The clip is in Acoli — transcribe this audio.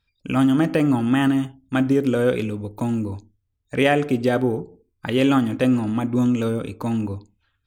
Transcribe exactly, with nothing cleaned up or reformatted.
Lonyo me ter ngom mene madit loyo i lobo Congo. Real ki Jabu aye lonyo ter ngom madwong loyo i Congo.